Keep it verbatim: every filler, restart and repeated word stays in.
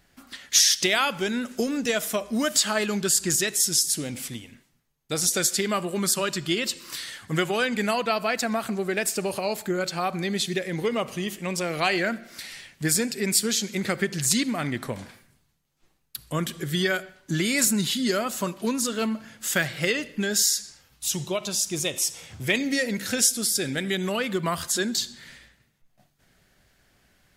sterben, um der Verurteilung des Gesetzes zu entfliehen. Das ist das Thema, worum es heute geht. Und wir wollen genau da weitermachen, wo wir letzte Woche aufgehört haben, nämlich wieder im Römerbrief in unserer Reihe. Wir sind inzwischen in Kapitel sieben angekommen. Und wir lesen hier von unserem Verhältnis zu Gottes Gesetz. Wenn wir in Christus sind, wenn wir neu gemacht sind,